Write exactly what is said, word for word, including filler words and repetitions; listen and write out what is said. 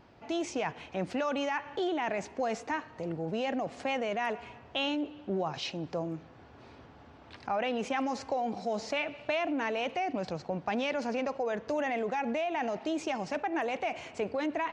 noticia en Florida y la respuesta del gobierno federal en Washington. Ahora iniciamos con José Pernalete, nuestros compañeros haciendo cobertura en el lugar de la noticia. José Pernalete se encuentra